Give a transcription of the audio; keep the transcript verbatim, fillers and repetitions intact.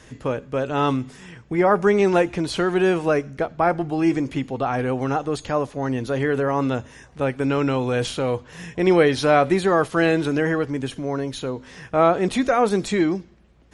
put. But um, we are bringing like conservative, like Bible believing people to Idaho. We're not those Californians. I hear they're on the like the no-no list. So, anyways, uh, these are our friends, and they're here with me this morning. So, uh, in two thousand two.